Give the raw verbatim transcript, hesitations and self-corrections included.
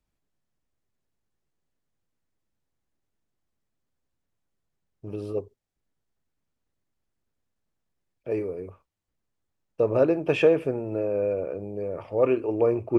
بالظبط. ايوه ايوه. طب هل انت شايف ان ان حوار الاونلاين